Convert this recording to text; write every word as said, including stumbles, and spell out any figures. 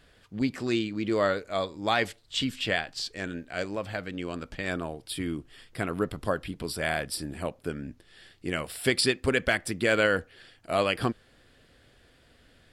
weekly, we do our uh, live chief chats, and I love having you on the panel to kind of rip apart people's ads and help them, you know, fix it, put it back together, uh, like hum-